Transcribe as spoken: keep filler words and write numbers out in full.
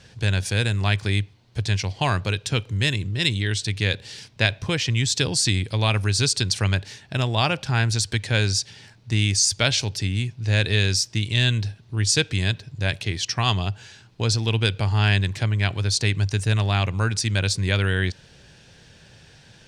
benefit and likely potential harm, but it took many, many years to get that push, and you still see a lot of resistance from it. And a lot of times it's because the specialty that is the end recipient, that case trauma, was a little bit behind in coming out with a statement that then allowed emergency medicine, the other areas.